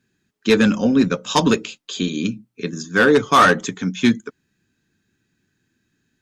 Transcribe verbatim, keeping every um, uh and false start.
Given only the public key, it is very hard to compute the